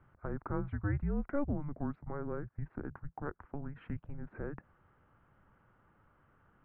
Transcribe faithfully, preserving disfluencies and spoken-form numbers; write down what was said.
I've caused a great deal of trouble in the course of my life, he said, regretfully shaking his head.